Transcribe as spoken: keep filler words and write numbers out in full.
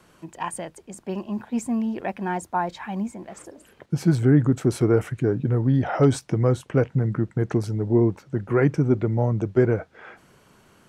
assets is being increasingly recognized by Chinese investors? This is very good for South Africa. You know, we host the most platinum group metals in the world. The greater the demand, the better.